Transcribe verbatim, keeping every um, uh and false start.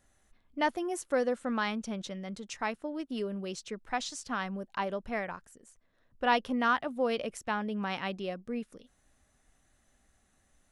Nothing is further from my intention than to trifle with you and waste your precious time with idle paradoxes, but I cannot avoid expounding my idea briefly.